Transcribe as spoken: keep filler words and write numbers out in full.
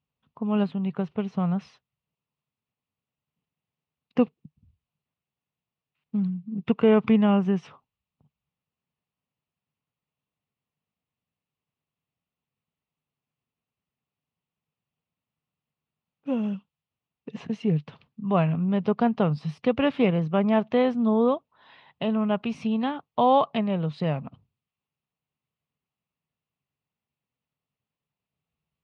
como las únicas personas. ¿Tú, mm, ¿tú qué opinabas de eso? Ah, eso es cierto. Bueno, me toca entonces. ¿Qué prefieres, bañarte desnudo en una piscina o en el océano?